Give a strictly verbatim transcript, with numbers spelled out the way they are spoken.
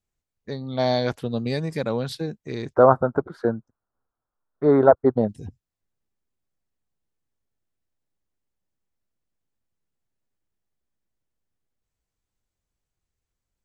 En la gastronomía nicaragüense eh, está bastante presente. Y la pimienta.